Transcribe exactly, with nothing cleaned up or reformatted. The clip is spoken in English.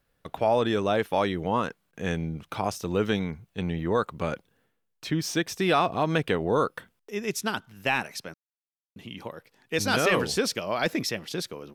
a quality of life all you want and cost of living in New York, but two hundred sixty dollars, I'll, I'll make it work. It, it's not that expensive in New York. It's not no. San Francisco. I think San Francisco is